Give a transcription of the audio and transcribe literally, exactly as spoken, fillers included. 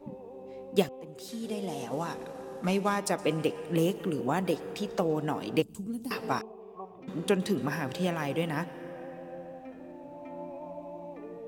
อย่างเต็มที่ได้แล้วอะไม่ว่าจะเป็นเด็กเล็กหรือว่าเด็กที่โตหน่อยเด็กทุกระดับอะจนถึงมหาวิทยาลัยด้วยนะ